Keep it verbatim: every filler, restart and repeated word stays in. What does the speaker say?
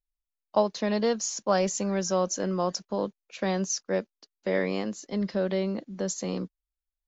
Alternative splicing results in multiple transcript variants encoding the same protein.